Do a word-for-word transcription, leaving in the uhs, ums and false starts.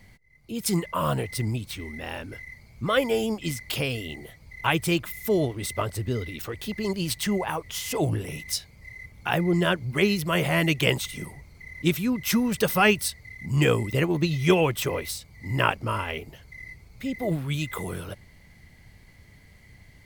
It's an honor to meet you, ma'am. My name is Kane. I take full responsibility for keeping these two out so late. I will not raise my hand against you. If you choose to fight, know that it will be your choice, not mine. People recoil